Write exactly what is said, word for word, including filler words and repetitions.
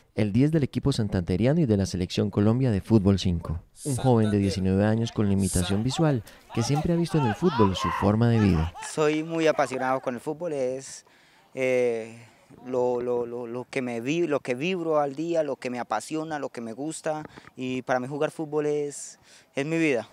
El diez del equipo santanderiano y de la Selección Colombia de Fútbol cinco. Un joven de diecinueve años con limitación visual que siempre ha visto en el fútbol su forma de vida. Soy muy apasionado con el fútbol, es eh, lo, lo, lo, lo, que me vi, lo que vibro al día, lo que me apasiona, lo que me gusta, y para mí jugar fútbol es, es mi vida.